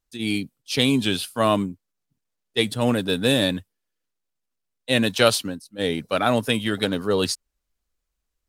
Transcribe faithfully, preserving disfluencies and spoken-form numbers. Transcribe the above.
the changes from Daytona to then and adjustments made, but I don't think you're going to really